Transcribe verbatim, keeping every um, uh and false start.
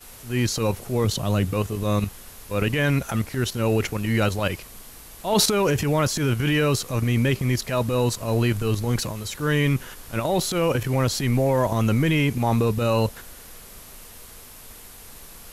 these, so of course I like both of them. But again, I'm curious to know which one you guys like. Also, if you want to see the videos of me making these cowbells, I'll leave those links on the screen. And also, if you want to see more on the mini Mambo bell,